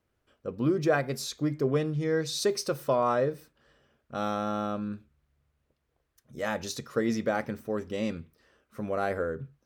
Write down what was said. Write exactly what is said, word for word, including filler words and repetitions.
The Blue Jackets squeaked the win here, six to five. Um, yeah, just a crazy back and forth game from what I heard.